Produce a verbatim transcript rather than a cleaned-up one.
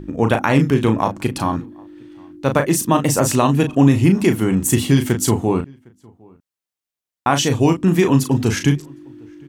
oder Einbildung abgetan. Dabei ist man es als Landwirt ohnehin gewöhnt, sich Hilfe zu holen. Asche holten wir uns Unterstützung